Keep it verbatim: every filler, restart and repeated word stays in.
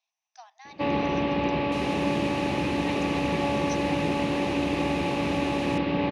ก่อนหน้านี้